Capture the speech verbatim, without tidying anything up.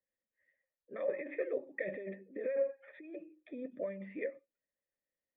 Now, if you look at it, there are three key points here.